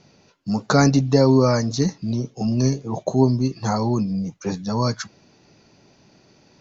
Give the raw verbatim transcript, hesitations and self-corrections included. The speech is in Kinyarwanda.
Umukandida wanjye ni umwe rukumbi nta wundi, ni Perezida wacu.